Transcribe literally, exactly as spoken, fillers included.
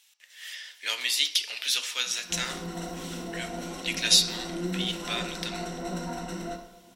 Leurs musiques ont plusieurs fois atteint le haut des classements aux Pays-Bas notamment.